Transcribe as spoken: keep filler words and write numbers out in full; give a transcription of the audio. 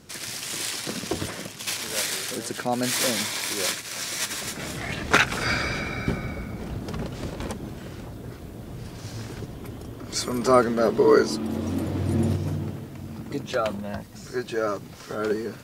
It's a common thing. Yeah. That's what I'm talking about, boys. Good job, Max. Good job. Proud of you.